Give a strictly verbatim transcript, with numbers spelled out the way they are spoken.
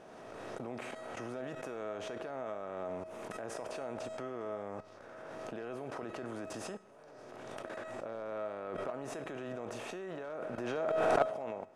Donc je vous invite euh, chacun à, à sortir un petit peu euh, les raisons pour lesquelles vous êtes ici. Euh, parmi celles que j'ai identifiées, il y a déjà apprendre.